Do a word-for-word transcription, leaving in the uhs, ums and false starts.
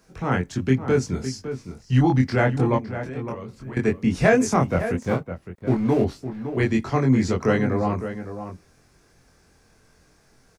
apply to big business, you will be dragged along their growth, whether it be here in South Africa or north, where the economies are growing at around